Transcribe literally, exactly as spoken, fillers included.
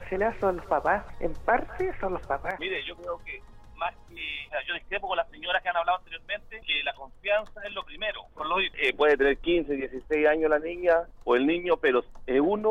Son los papás, en parte son los papás. Mire, yo creo que más que, o sea, yo discrepo con las señoras que han hablado anteriormente, que la confianza es lo primero. Por lo, eh, puede tener quince, dieciséis años la niña o el niño, pero es uno